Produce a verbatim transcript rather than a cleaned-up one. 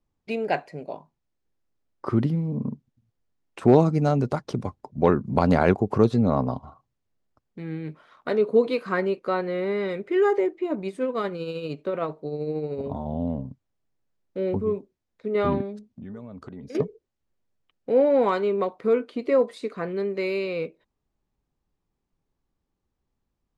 그림 같은 거. 그림 좋아하긴 하는데 딱히 막 뭘 많이 알고 그러지는 않아. 음, 아니, 거기 가니까는 필라델피아 미술관이 있더라고. 어, 어, 거기 그, 그 그냥, 유명한 그림 응? 있어? 어, 아니, 막 별 기대 없이 갔는데,